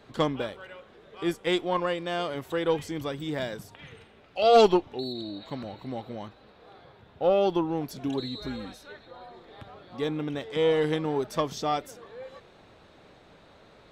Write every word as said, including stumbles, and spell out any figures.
comeback. It's eight one right now, and Fredo seems like he has all the oh, come on, come on, come on. All the room to do what he please. Getting them in the air, hitting them with tough shots.